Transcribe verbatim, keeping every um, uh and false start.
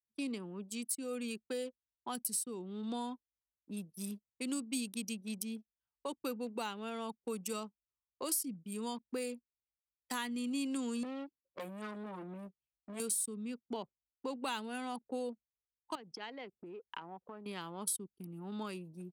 Kìnìún jí tí ó rí pé wọ́n ti so òun mọ́ igi, inú bí i gidigidi. Ó pe gbogbo àwọn ẹranko jọ, ó sì bi wọ́n pé, ta ni nínú yín, ẹ̀yin ọmọ mi, ni ó so mí pọ̀? Gbogbo àwọn ẹranko kọ̀ jálẹ̀ pé àwọn kọ́ ni àwọn so kìnìún mọ́ igi.